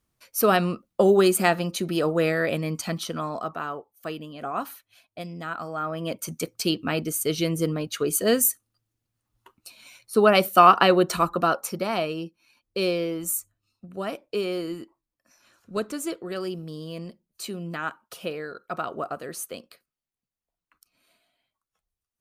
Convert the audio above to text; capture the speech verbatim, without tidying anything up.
So I'm always having to be aware and intentional about fighting it off and not allowing it to dictate my decisions and my choices. So what I thought I would talk about today is what is what does it really mean to not care about what others think?